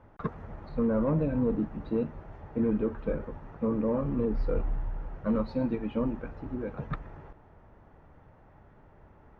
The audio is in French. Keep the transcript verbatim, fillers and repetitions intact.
Son avant-dernier député est le docteur Rondon Nelson, un ancien dirigeant du Parti libéral.